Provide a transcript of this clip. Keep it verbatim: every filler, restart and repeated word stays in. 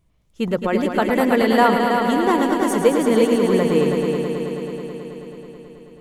இந்த பள்ளி கட்டடங்கள் எல்லாம் இந்த அளவுக்கு சிதைந்த நிலையில் உள்ளதே.